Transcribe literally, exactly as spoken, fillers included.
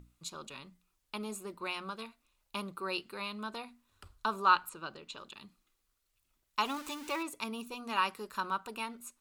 children and is the grandmother and great-grandmother of lots of other children. I don't think there is anything that I could come up against